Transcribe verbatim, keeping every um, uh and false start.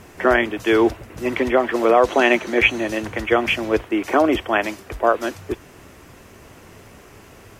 trying to do, in conjunction with our Planning Commission and in conjunction with the county's planning department,